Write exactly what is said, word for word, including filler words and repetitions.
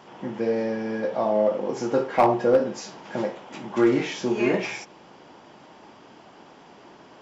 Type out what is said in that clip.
There are also the counter that's kind of like greyish, silverish. Yes.